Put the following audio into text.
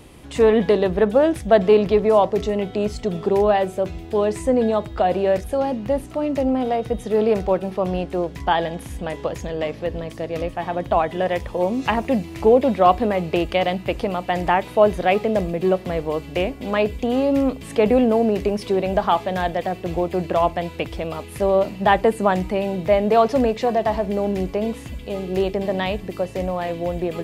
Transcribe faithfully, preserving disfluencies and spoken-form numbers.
actual deliverables, but they'll give you opportunities to grow as a person in your career. So at this point in my life, it's really important for me to balance my personal life with my career life. I have a toddler at home. I have to go to drop him at daycare and pick him up, and that falls right in the middle of my work day. My team schedule no meetings during the half an hour that I have to go to drop and pick him up. So that is one thing. Then they also make sure that I have no meetings in late in the night, because they know I won't be able